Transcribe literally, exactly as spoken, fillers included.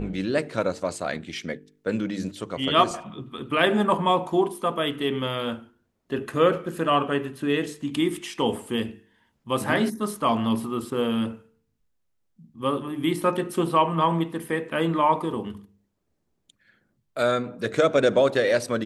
wie lecker das Wasser eigentlich schmeckt, wenn du diesen Zucker vergisst. Ja, b- bleiben wir noch mal kurz da bei dem, äh, der Körper verarbeitet zuerst die Giftstoffe. Was Mhm. heißt das dann? Also das, äh, wa- wie ist da der Zusammenhang mit der Fetteinlagerung? Ähm, der Körper, der baut ja erstmal die